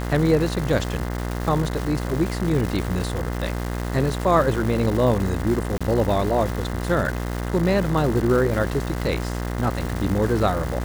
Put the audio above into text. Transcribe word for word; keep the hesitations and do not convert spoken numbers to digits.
Henrietta's suggestion promised at least a week's immunity from this sort of thing, and as far as remaining alone in the beautiful Bolivar Lodge was concerned, to a man of my literary and artistic tastes, nothing could be more desirable.